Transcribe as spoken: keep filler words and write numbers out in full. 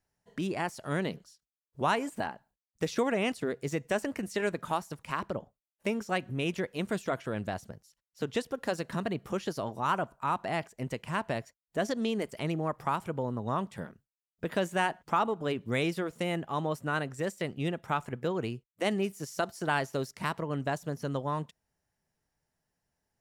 B S earnings. Why is that? The short answer is it doesn't consider the cost of capital, things like major infrastructure investments. So just because a company pushes a lot of OpEx into CapEx doesn't mean it's any more profitable in the long term, because that probably razor-thin, almost non-existent unit profitability then needs to subsidize those capital investments in the long term.